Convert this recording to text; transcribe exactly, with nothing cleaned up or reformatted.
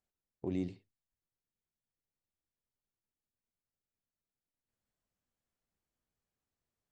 قولي لي.